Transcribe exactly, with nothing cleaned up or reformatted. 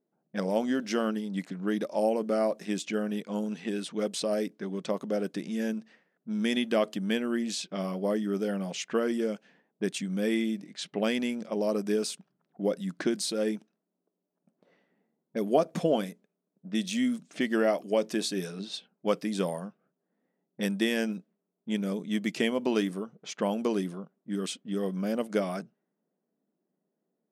along your journey, and you can read all about his journey on his website that we'll talk about at the end. Many documentaries uh, while you were there in Australia that you made explaining a lot of this, what you could say. At what point did you figure out what this is, what these are, and then, you know, you became a believer, a strong believer. You're, you're a man of God.